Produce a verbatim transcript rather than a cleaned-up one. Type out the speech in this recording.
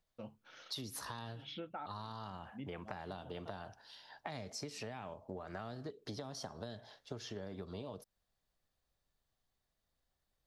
聚餐吃大啊，明白了，明白了。哎，其实啊，我呢比较想问，就是有没有